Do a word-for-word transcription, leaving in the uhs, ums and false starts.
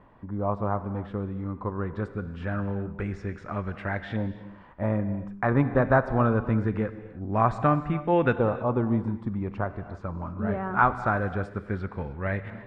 You also have to make sure that you incorporate just the general basics of attraction. And I think that that's one of the things that get lost on people, that there are other reasons to be attracted to someone, right? Yeah. Outside of just the physical, right?